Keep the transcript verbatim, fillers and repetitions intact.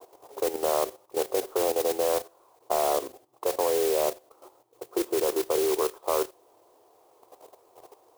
And um, yeah, thanks for hanging in there. Um, definitely uh, appreciate everybody who works hard.